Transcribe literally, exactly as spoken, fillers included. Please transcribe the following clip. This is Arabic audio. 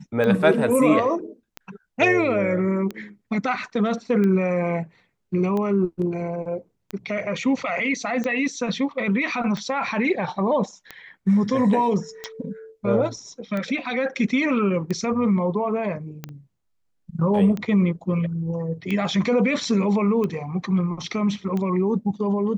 ملفات بيقولوا هتسيح. اه. ايوه. ايوه فتحت بس ال- اللي هو ال- ك- اشوف اقيس، عايز اقيس اشوف الريحه نفسها حريقه خلاص، الموتور باظ. اه. فبس ففي حاجات كتير بسبب الموضوع ده يعني. هو ايوه. ممكن يكون تقيل، عشان كده بيفصل الاوفرلود. يعني ممكن المشكله مش في الاوفرلود، ممكن الاوفرلود